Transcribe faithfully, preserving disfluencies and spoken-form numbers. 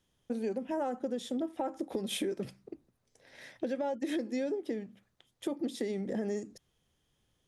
Çözüyordum. Her arkadaşımla farklı konuşuyordum. Acaba diyor- diyorum ki çok mu şeyim hani